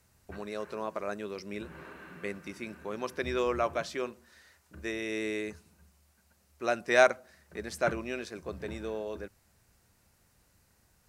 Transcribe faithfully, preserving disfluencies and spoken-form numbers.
Comunidad Autónoma para el año dos mil veinticinco. Hemos tenido la ocasión de plantear en estas reuniones el contenido del